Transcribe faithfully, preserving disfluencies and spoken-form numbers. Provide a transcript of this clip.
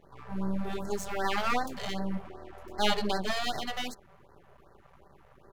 move this around and add another animation.